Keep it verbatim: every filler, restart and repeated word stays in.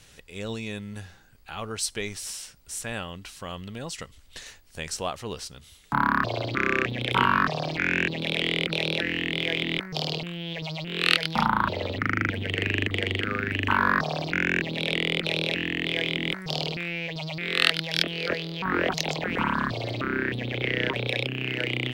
alien outer space sound from the Maelstrom. Thanks a lot for listening.